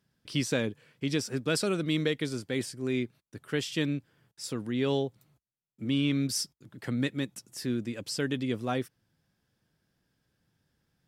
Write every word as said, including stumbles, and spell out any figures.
He said, he just, his best out of the meme makers is basically the Christian, surreal memes, commitment to the absurdity of life.